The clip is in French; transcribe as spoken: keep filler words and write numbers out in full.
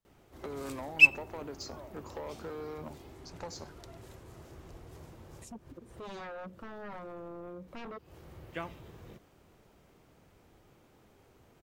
Euh, non, on n'a pas parlé de ça. Je crois que non, c'est pas ça. C'est euh, pas, euh, pas le... Ciao.